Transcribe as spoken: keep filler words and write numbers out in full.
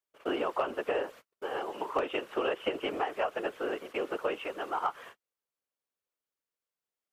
是有关这个呃，我们汇选除了现金买票，这个是一定是汇选的嘛哈。